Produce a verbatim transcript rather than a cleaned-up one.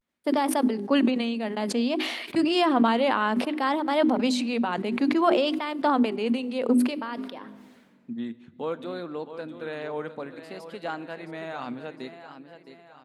तो ऐसा बिल्कुल भी नहीं करना चाहिए, क्योंकि ये हमारे आखिरकार हमारे भविष्य की बात है, क्योंकि वो एक टाइम तो हमें दे देंगे, उसके बाद क्या। जी, और जो लोकतंत्र है और पॉलिटिक्स है, इसकी जानकारी मैं हमेशा देख हमेशा देख